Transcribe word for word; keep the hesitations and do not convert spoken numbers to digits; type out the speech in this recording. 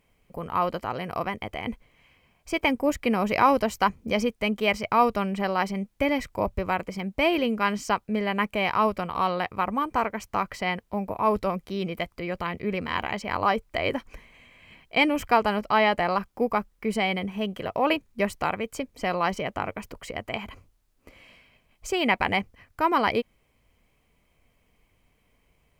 kun autotallin oven eteen. Sitten kuski nousi autosta ja sitten kiersi auton sellaisen teleskooppivartisen peilin kanssa, millä näkee auton alle varmaan tarkastaakseen, onko autoon kiinnitetty jotain ylimääräisiä laitteita. En uskaltanut ajatella, kuka kyseinen henkilö oli, jos tarvitsi sellaisia tarkastuksia tehdä. Siinäpä ne. Kamala